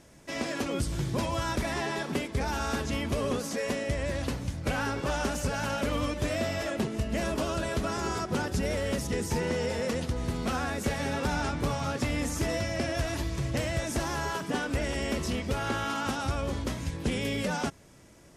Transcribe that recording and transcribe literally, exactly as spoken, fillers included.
Uma réplica de você, pra passar o tempo que eu vou levar pra te esquecer. Mas ela pode ser exatamente igual que a